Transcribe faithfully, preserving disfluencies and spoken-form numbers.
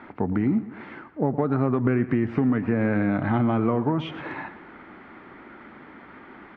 εκπομπή, οπότε θα τον περιποιηθούμε και αναλόγως.